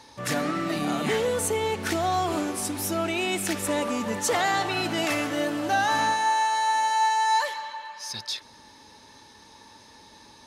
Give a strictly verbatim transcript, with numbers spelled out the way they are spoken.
어느새 고운 숨소리 속삭이듯 잠이 드는 너.